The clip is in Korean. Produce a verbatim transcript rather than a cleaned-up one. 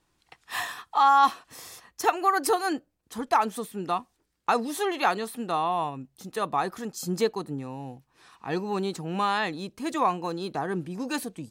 아, 참고로 저는 절대 안 웃었습니다. 아, 웃을 일이 아니었습니다. 진짜 마이클은 진지했거든요. 알고 보니 정말 이 태조 왕건이 나름 미국에서도